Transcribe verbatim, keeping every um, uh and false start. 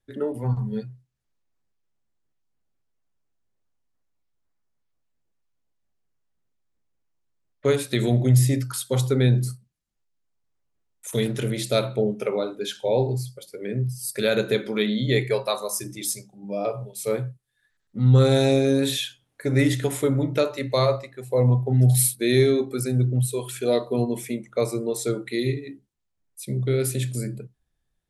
que não vão, não é? Pois, tive um conhecido que supostamente foi entrevistado para um trabalho da escola, supostamente, se calhar até por aí é que ele estava a sentir-se incomodado, não sei, mas que diz que ele foi muito antipático, a forma como o recebeu, depois ainda começou a refilar com ele no fim por causa de não sei o quê, assim, uma coisa assim esquisita.